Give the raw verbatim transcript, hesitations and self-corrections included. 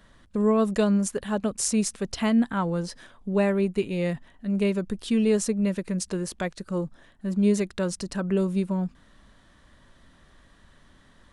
The roar of guns that had not ceased for ten hours wearied the ear and gave a peculiar significance to the spectacle, as music does to tableaux vivants.